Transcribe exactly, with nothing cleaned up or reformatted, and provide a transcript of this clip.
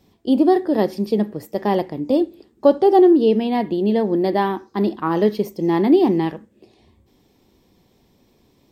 ఇదివరకు రచించిన పుస్తకాల కంటే కొత్తదనం ఏమైనా దీనిలో ఉన్నదా అని ఆలోచిస్తున్నానని అన్నారు.